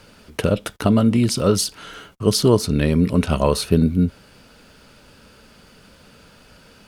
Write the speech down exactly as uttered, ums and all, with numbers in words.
hat, kann man dies als Ressource nehmen und herausfinden,